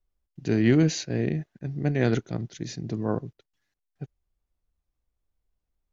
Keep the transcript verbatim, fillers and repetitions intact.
The U S A and many other countries in the world have